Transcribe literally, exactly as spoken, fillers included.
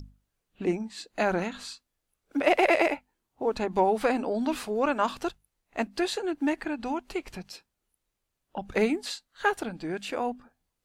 links en rechts. Mee, hoort hij boven en onder, voor en achter, en tussen het mekkeren door tikt het. Opeens gaat er een deurtje open.